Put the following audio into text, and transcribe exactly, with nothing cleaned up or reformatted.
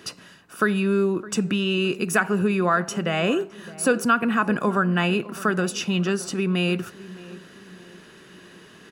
for you to be exactly who you are today. So it's not going to happen overnight for those changes to be made